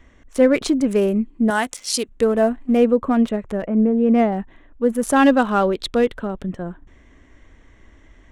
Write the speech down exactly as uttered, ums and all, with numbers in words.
Sir Richard Devine, knight, shipbuilder, naval contractor and millionaire, was the son of a Harwich boat carpenter.